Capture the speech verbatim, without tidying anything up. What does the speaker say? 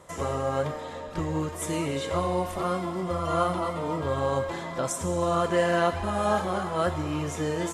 tut sich auf Allah, Allah, das Tor der Paradieses.